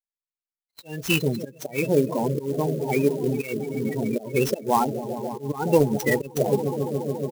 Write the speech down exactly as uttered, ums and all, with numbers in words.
上次同侄仔去港島東體育館嘅兒童遊戲室玩，玩到唔捨得走。